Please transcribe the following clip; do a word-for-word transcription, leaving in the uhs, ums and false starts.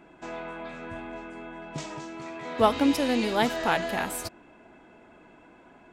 Welcome to the New Life Podcast.